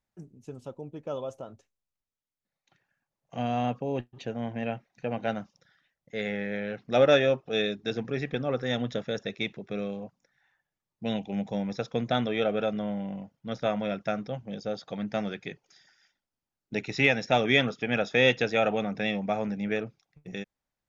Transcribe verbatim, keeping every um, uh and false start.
Se nos ha complicado bastante. Ah, pucha, no, mira, qué bacana. Eh, la verdad yo eh, desde un principio no le tenía mucha fe a este equipo, pero bueno, como, como me estás contando, yo la verdad no, no estaba muy al tanto. Me estás comentando de que, de que sí han estado bien las primeras fechas y ahora bueno, han tenido un bajón de nivel.